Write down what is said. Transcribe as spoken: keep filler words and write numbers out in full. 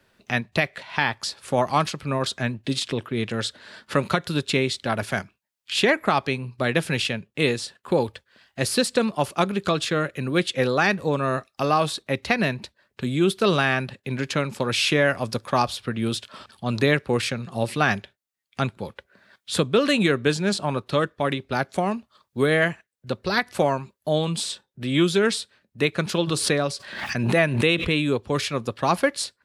and tech hacks for entrepreneurs and digital creators from cut to the chase dot f m. Sharecropping, by definition, is, quote, a system of agriculture in which a landowner allows a tenant to use the land in return for a share of the crops produced on their portion of land, unquote. So building your business on a third-party platform where the platform owns the users, they control the sales, and then they pay you a portion of the profits,